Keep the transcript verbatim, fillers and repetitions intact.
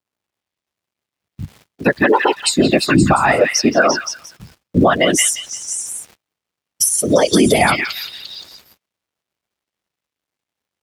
There kind of two different vibes, you know. One is slightly damp,